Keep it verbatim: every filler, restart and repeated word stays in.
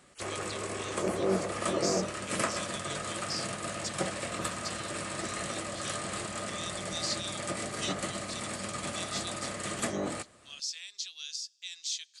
Los Angeles and Chicago.